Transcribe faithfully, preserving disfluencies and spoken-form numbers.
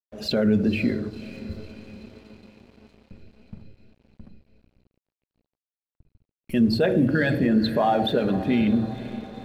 started this year. In Second Corinthians five seventeen,